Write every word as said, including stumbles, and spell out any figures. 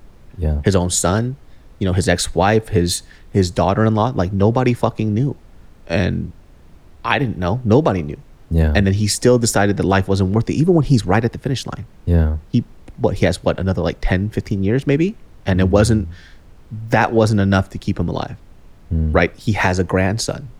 Yeah. His own son, you know, his ex-wife, his his daughter-in-law, like nobody fucking knew. And I didn't know. Nobody knew. Yeah. And then he still decided that life wasn't worth it, even when he's right at the finish line. Yeah. He what he has what another like ten, fifteen years maybe, and it wasn't that wasn't enough to keep him alive. Mm. Right? He has a grandson.